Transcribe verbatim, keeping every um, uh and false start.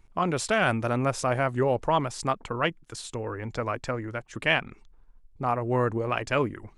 Understand that unless I have your promise not to write this story until I tell you that you can, not a word will I tell you.